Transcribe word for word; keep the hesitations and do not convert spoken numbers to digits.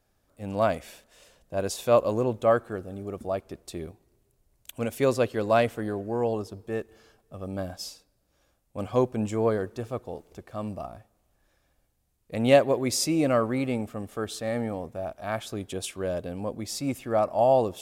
in life that has felt a little darker than you would have liked it to, when it feels like your life or your world is a bit of a mess, when hope and joy are difficult to come by. And yet what we see in our reading from First Samuel that Ashley just read, and what we see throughout all of